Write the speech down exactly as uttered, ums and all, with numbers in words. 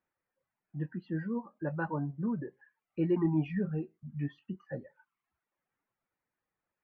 Depuis ce jour, la Baronne Blood est l'ennemie juré de Spitfire.